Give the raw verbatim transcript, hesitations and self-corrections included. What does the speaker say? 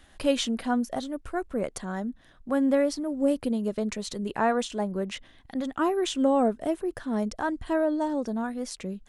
Cation comes at an appropriate time when there is an awakening of interest in the Irish language and in Irish lore of every kind unparalleled in our history.